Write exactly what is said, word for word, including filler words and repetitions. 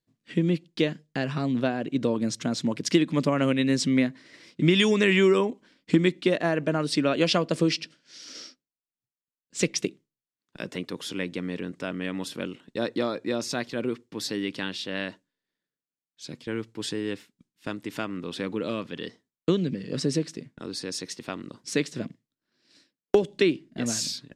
Hur mycket är han värd i dagens transfer market? Skriv i kommentarerna hörni, ni som är med. Miljoner euro. Hur mycket är Bernardo Silva? Jag shoutar först. sextio. Jag tänkte också lägga mig runt där, men jag måste väl... Jag, jag, jag säkrar upp och säger kanske... Säkrar upp och säger femtiofem då, så jag går över i. Under mig, jag säger sextio. Ja, du säger sextiofem då. sextiofem. åttio är yes. värd.